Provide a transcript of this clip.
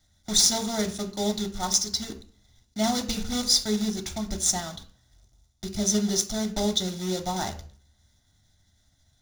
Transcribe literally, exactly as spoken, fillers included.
For silver and for gold do prostitute? Now it behooves for you the trumpet sound, because in this third Bolgia ye abide.